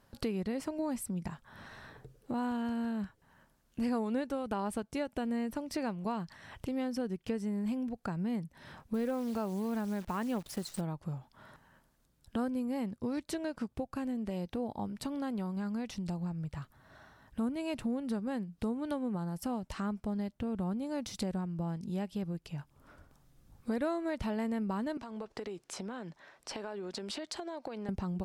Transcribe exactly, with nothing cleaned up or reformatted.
뛰기를 성공했습니다. 와, 내가 오늘도 나와서 뛰었다는 성취감과 뛰면서 느껴지는 행복감은 외로움과 우울함을 많이 없애주더라고요. 러닝은 우울증을 극복하는 데에도 엄청난 영향을 준다고 합니다. 러닝의 좋은 점은 너무너무 많아서 다음번에 또 러닝을 주제로 한번 이야기해 볼게요. 외로움을 달래는 많은 방법들이 있지만 제가 요즘 실천하고 있는 방법